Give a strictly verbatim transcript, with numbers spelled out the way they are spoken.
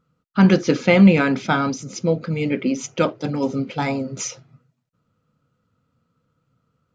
Hundreds of family-owned farms and small communities dot the northern plains.